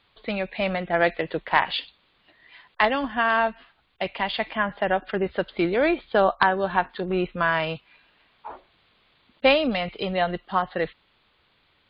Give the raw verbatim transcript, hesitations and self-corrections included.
your payment directly to cash. I don't have a cash account set up for this subsidiary, so I will have to leave my payment in the undeposited